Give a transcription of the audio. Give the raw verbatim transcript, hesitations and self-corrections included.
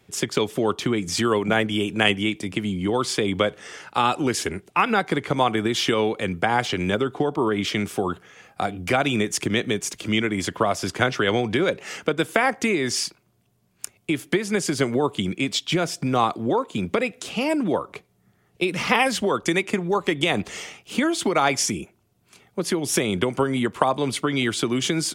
six oh four, two eight zero, nine eight nine eight to give you your say. But uh, listen, I'm not going to come onto this show and bash another corporation for uh, gutting its commitments to communities across this country. I won't do it. But the fact is, if business isn't working, it's just not working. But it can work. It has worked, and it can work again. Here's what I see. What's the old saying? Don't bring me your problems, bring me your solutions.